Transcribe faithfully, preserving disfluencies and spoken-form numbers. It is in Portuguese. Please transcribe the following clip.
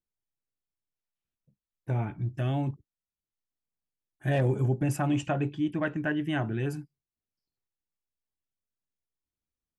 Tá, então, é, eu, eu vou pensar no estado aqui e tu vai tentar adivinhar, beleza?